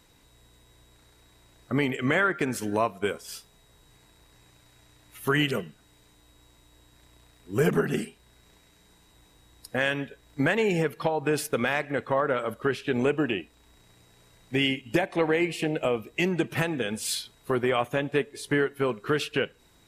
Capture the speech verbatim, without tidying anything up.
I mean, Americans love this. Freedom. Liberty. And many have called this the Magna Carta of Christian liberty, the Declaration of Independence for the authentic, Spirit-filled Christian.